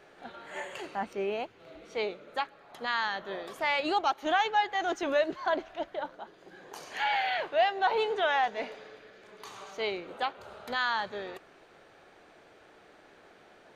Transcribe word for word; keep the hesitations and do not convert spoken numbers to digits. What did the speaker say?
다시 시작. 하나 둘 셋. 이거 봐, 드라이브 할 때도 지금 왼발이 끌려가. 왼발 힘 줘야 돼. 시작. 하나 둘